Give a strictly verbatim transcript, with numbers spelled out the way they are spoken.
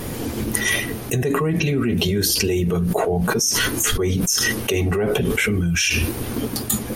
In the greatly reduced Labour caucus, Thwaites gained rapid promotion.